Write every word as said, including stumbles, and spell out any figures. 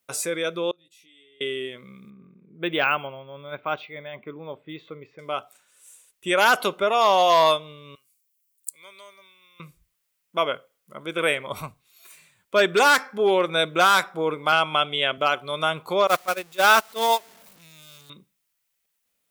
la serie A dodici, e, vediamo, non, non è facile neanche l'uno fisso, mi sembra tirato, però non, non, vabbè, vedremo. Poi Blackburn, Blackburn, mamma mia, Black, non ha ancora pareggiato,